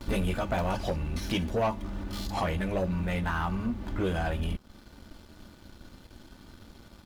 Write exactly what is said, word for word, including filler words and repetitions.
อย่างนี้ก็แปลว่าผมกินพวกหอยนางรมในน้ำเกลืออะไรอย่างนี้